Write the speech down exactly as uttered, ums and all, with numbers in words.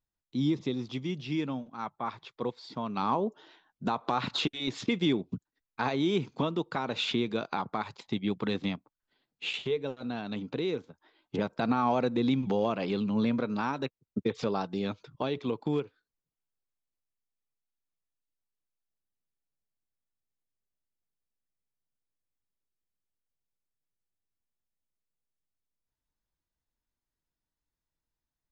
Isso, eles dividiram a parte profissional da parte civil. Aí, quando o cara chega à parte civil, por exemplo, chega lá na, na empresa, já está na hora dele ir embora, ele não lembra nada que aconteceu lá dentro. Olha que loucura.